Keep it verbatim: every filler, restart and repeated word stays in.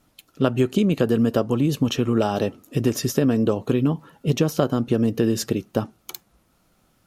La biochimica del metabolismo cellulare e del sistema endocrino è già stata ampiamente descritta.